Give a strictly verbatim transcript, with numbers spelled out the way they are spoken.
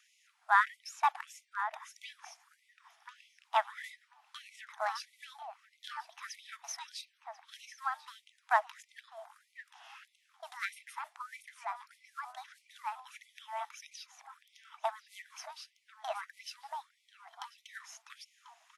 Love separates allowed us to be whole. Evolution is a relation of whole, because we have a switch, because we use one link to broadcast the whole. In the last example, is the set with one link that is configured the switches. Evolution of the switch is a collision domain, and because there's no